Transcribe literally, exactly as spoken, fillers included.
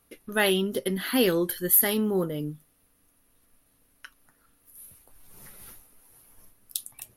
It rained and hailed the same morning.